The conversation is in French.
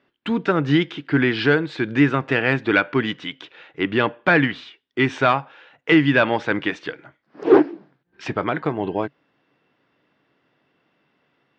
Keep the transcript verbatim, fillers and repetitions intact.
Tout indique que les jeunes se désintéressent de la politique. Eh bien, pas lui. Et ça, évidemment, ça me questionne. C'est pas mal comme endroit.